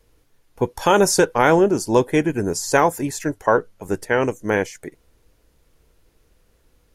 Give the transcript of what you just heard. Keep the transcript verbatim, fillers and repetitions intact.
Popponesset Island is located in the southeastern part of the town of Mashpee.